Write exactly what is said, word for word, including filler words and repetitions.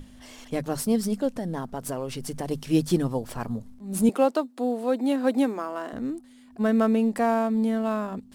Jak vlastně vznikl ten nápad založit si tady květinovou farmu? Vzniklo to původně hodně malém. Moje maminka měla